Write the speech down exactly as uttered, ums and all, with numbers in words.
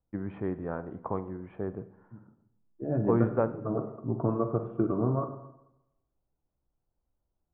gibi bir şeydi yani. İkon gibi bir şeydi. Yani o yüzden sana bu konuda katılıyorum ama